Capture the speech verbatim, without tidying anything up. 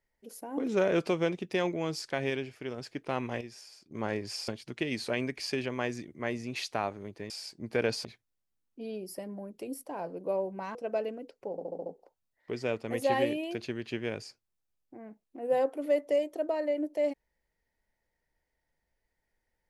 sabe? Pois é, eu tô vendo que tem algumas carreiras de freelance que tá mais, mais antes do que isso, ainda que seja mais, mais instável, entende? Interessante. Isso, é muito instável. Igual o mar, eu trabalhei muito pouco. Pois é, eu também Mas tive, aí, tive, tive essa. hum, mas aí eu aproveitei e trabalhei no terreno.